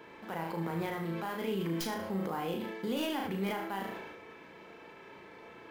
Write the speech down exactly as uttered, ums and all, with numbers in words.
para acompañar a mi padre y luchar junto a él. Lee la primera parte.